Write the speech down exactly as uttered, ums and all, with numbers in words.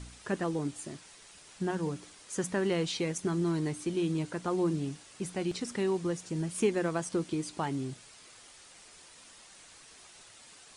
Каталонцы. Народ, составляющий основное население Каталонии, исторической области на северо-востоке Испании.